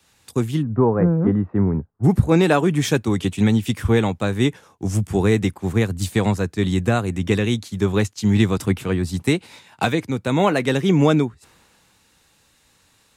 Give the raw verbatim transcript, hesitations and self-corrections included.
ville dorée, mmh. Elie Semoun. Vous prenez la rue du Château, qui est une magnifique ruelle en pavé, où vous pourrez découvrir différents ateliers d'art et des galeries qui devraient stimuler votre curiosité, avec notamment la galerie Moineau.